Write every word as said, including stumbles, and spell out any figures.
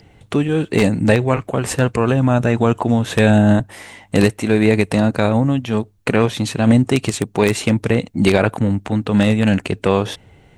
tuyo, eh, da igual cuál sea el problema, da igual cómo sea el estilo de vida que tenga cada uno, yo creo sinceramente que se puede siempre llegar a como un punto medio en el que todos